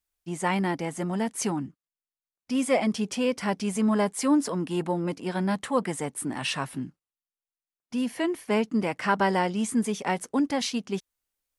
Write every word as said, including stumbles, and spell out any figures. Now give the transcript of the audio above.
Designer der Simulation. Diese Entität hat die Simulationsumgebung mit ihren Naturgesetzen erschaffen. Die fünf Welten der Kabbala ließen sich als unterschiedliche